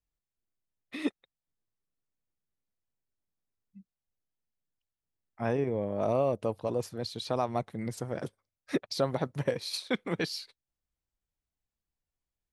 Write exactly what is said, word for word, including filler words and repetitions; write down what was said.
ايوه اه، طب خلاص ماشي، مش هلعب معاك في النسا فعلا. عشان ما بحبهاش. ماشي.